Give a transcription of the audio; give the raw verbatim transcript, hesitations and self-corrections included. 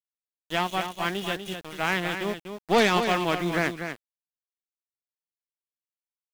यहाँ पर पानी जाती सुविधाएं हैं जो वो यहाँ पर मौजूद हैं।